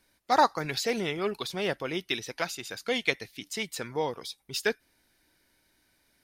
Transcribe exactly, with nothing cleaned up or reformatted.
Paraku on just selline julgus meie poliitilise klassi seas kõige defitsiitsem voorus, mistõttu